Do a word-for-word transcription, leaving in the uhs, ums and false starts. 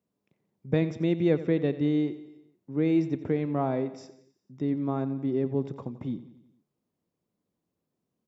Banks may be afraid that they raise the prime rates they man be able to compete